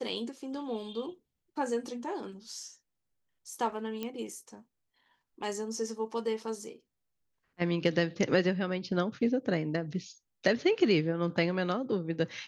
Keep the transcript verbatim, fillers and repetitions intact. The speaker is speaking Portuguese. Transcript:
trem do fim do mundo fazendo trinta anos. Estava na minha lista. Mas eu não sei se eu vou poder fazer. Amiga, deve ter, mas eu realmente não fiz o trem. Deve, deve ser incrível, não tenho a menor dúvida.